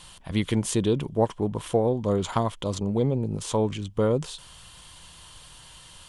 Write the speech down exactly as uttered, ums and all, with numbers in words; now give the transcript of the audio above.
Have you considered what will befall those half-dozen women in the soldiers' berths?